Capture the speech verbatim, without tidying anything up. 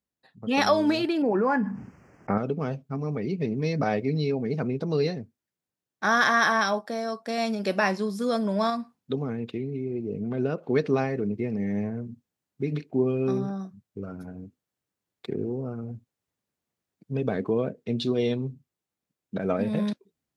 Hoặc Nghe Âu Mỹ đi ngủ luôn. ờ đúng rồi, không Âu Mỹ thì mấy bài kiểu như Âu Mỹ thập niên tám mươi á. À à à, ok ok, những cái bài du dương đúng không? Đúng rồi, kiểu như dạng My Love của Westlife rồi này kia nè, Big Big World, Ờ. là kiểu ờ, mấy bài của em chu em đại loại hết. Ừ.